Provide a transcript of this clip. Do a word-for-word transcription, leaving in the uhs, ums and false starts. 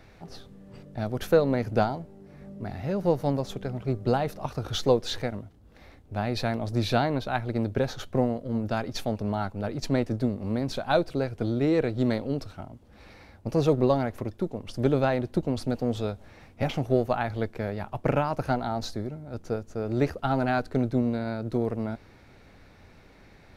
Er wordt veel mee gedaan, maar heel veel van dat soort technologie blijft achter gesloten schermen. Wij zijn als designers eigenlijk in de bres gesprongen om daar iets van te maken, om daar iets mee te doen, om mensen uit te leggen, te leren hiermee om te gaan. Want dat is ook belangrijk voor de toekomst. Willen wij in de toekomst met onze hersengolven eigenlijk uh, ja, apparaten gaan aansturen, het, het uh, licht aan en uit kunnen doen uh, door een... Uh,